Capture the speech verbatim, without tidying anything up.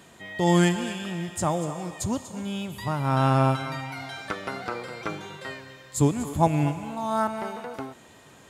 tôi cháu chuốt nhi vàng xuống phòng loan